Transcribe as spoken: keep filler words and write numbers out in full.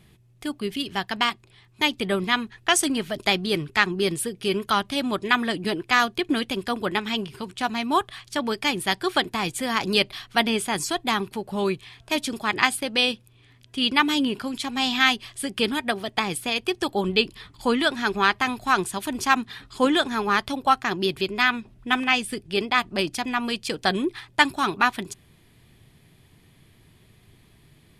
Thưa quý vị và các bạn, ngay từ đầu năm, các doanh nghiệp vận tải biển, cảng biển dự kiến có thêm một năm lợi nhuận cao tiếp nối thành công của năm hai nghìn không trăm hai mươi mốt trong bối cảnh giá cước vận tải chưa hạ nhiệt và nền sản xuất đang phục hồi. Theo chứng khoán a xê bê, thì năm hai nghìn không trăm hai mươi hai dự kiến hoạt động vận tải sẽ tiếp tục ổn định, khối lượng hàng hóa tăng khoảng sáu phần trăm, khối lượng hàng hóa thông qua cảng biển Việt Nam năm nay dự kiến đạt bảy trăm năm mươi triệu tấn, tăng khoảng ba phần trăm.